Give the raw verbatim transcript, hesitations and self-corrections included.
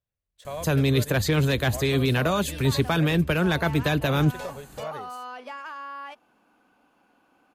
Les administracions de Castelló i Vinaròs, principalment, però en la capital també